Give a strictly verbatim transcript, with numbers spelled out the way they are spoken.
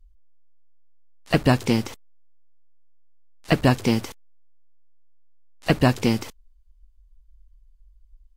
abducted, abducted, abducted.